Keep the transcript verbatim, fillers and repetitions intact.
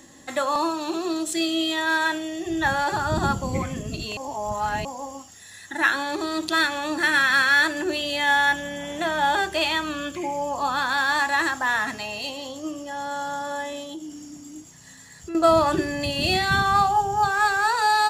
ดงเสียนเนอบุญอีโอยรังกลังหานเวียนเนอแก้มทั่วระบาเนงเอ้ยบนเหนียว